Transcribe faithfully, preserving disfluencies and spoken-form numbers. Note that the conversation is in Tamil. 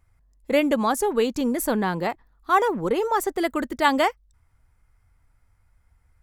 ரெண்டு மாசம் வெயிட்டிங்னு சொன்னாங்க, ஆனா ஒரே மாசத்துல கொடுத்துட்டாங்க.